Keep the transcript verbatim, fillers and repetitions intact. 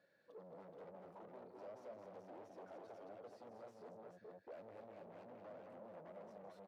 saß da, dass die erste Halbzeit passieren lassen. Die eine Hände haben Hände, weil man das muss.